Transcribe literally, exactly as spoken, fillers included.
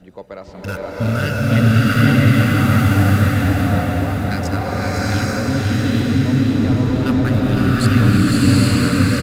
de cooperação federal.